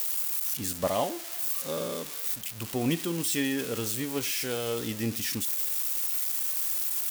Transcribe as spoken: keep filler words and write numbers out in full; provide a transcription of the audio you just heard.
избрал, а, допълнително си развиваш а, идентичност.